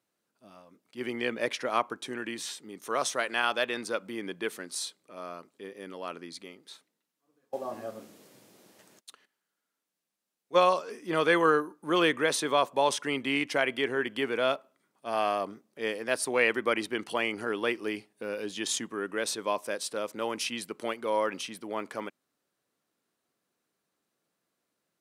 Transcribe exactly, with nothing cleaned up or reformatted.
um, giving them extra opportunities. I mean, for us right now, that ends up being the difference uh, in, in a lot of these games. Hold on, Evan. Well, you know, they were really aggressive off ball screen D, try to get her to give it up. Um, and that's the way everybody's been playing her lately, uh, is just super aggressive off that stuff, knowing she's the point guard and she's the one coming.